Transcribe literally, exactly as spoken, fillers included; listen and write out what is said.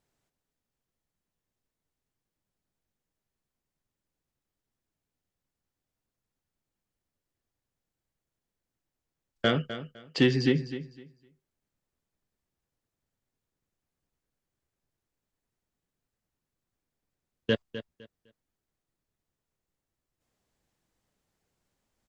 ¿Ya? Sí, sí, sí. Ya, ya.